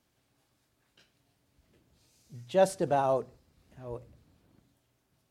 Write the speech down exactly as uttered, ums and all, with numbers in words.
just about, you know,